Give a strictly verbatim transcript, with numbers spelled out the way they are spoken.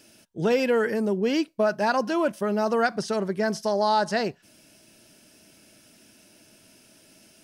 later in the week. But that'll do it for another episode of Against All Odds. Hey,